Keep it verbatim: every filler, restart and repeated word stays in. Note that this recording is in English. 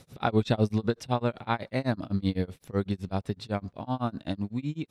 I wish I was a little bit taller. I am Amir. Fergie's about to jump on, and we